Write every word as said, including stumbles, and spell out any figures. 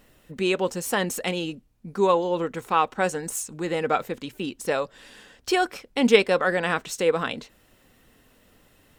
be able to sense any Goa'uld or Jaffa presence within about fifty feet. So Teal'c and Jacob are going to have to stay behind.